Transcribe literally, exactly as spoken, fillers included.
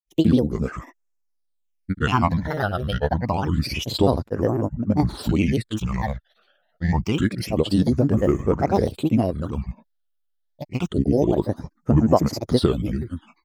Spioner. Redan härledda stater och människogesterna och tillskrivande beräkning av dem. Ett år för en vansat sömning